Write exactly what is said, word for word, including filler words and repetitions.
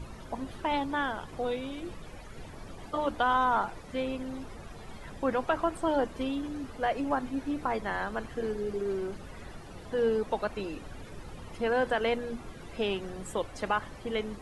โอ้ยแฟนอ่ะโอ้ยสุดอ่ะจริงอุ๋ยต้องไปคอนเสิร์ตจริงและอีวันที่พี่ไปนะมันคือคือปกติเทเลอร์จะเล่นเพลงสดใช่ปะที่เล่น